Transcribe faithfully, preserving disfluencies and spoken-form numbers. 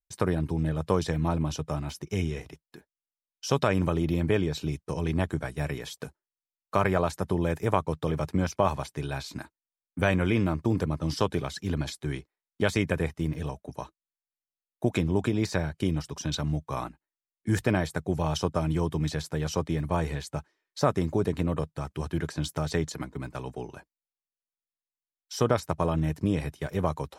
Historian tunneilla toiseen maailmansotaan asti ei ehditty. Sotainvalidien veljesliitto oli näkyvä järjestö. Karjalasta tulleet evakot olivat myös vahvasti läsnä. Väinö Linnan Tuntematon sotilas ilmestyi, ja siitä tehtiin elokuva. Kukin luki lisää kiinnostuksensa mukaan. Yhtenäistä kuvaa sotaan joutumisesta ja sotien vaiheesta saatiin kuitenkin odottaa tuhatyhdeksänsataaseitsemänkymmentäluvulle. Sodasta palanneet miehet ja evakot